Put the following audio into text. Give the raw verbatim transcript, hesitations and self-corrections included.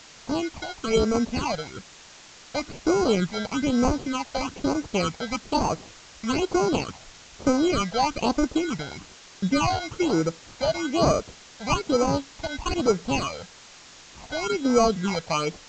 and cultural mentality. Experiencing international flight transport is a plus. No bonus. Career growth opportunities. Guaranteed steady work. Regular, competitive pay. State-of-the-art vehicles